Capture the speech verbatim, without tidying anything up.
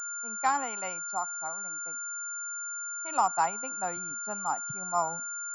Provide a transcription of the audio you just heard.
並加利利作首領的。希羅底的女兒進來跳舞，